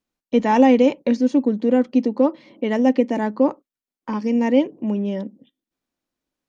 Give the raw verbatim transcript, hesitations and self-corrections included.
Eta hala ere, ez duzu kultura aurkituko eraldaketarako agendaren muinean.